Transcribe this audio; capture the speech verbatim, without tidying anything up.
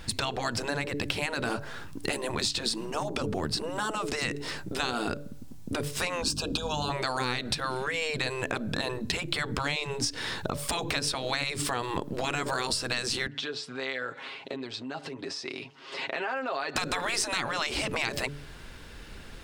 billboards, and then I get to Canada, and it was just no billboards, none of the the the things to do along the ride, to read and uh, and take your brain's uh, focus away from whatever else it is. You're just there, and there's nothing to see. And I don't know, I, the, the reason that really hit me, I think,